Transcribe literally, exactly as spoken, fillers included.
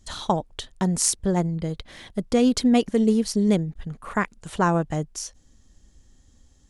hot and splendid, a day to make the leaves limp and crack the flower beds.